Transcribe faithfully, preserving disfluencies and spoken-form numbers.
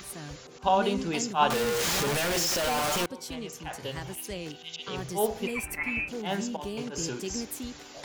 According to his father, the marriage allowed opportunity to have a say. Are displaced people regain their dignity